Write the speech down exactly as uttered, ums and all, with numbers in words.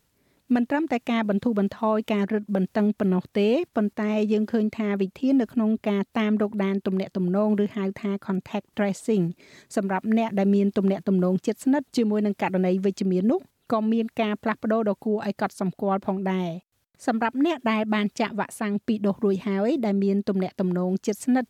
មិនត្រឹមតែការបន្ធូរបន្ថយការរឹតបន្តឹងប៉ុណ្ណោះទេប៉ុន្តែយើងឃើញថាវិធាននៅក្នុងការតាមរកដានទំនាក់ទំនងឬហៅថា contact tracing សម្រាប់អ្នកដែលមានទំនាក់ទំនងជិតស្និទ្ធជាមួយនឹងករណីវិជ្ជមាននោះក៏មានការផ្លាស់ប្ដូរដ៏គួរឲ្យកត់សម្គាល់ផងដែរសម្រាប់អ្នកដែលបានចាក់វ៉ាក់សាំងពីរដូសរួចហើយដែលមានទំនាក់ទំនងជិតស្និទ្ធ